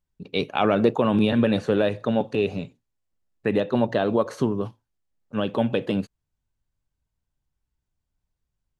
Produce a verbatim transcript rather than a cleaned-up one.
Eh, hablar de economía en Venezuela es como que sería como que algo absurdo. No hay competencia.